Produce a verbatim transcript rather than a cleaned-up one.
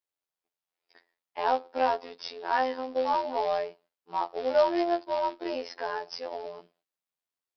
Elk praat út syn eigen belang mei, mar oeral wit it wol in pryskaartsje oan.